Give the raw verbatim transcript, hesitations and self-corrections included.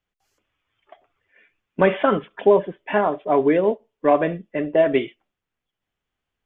My son's closest pals are Will, Robin and Debbie.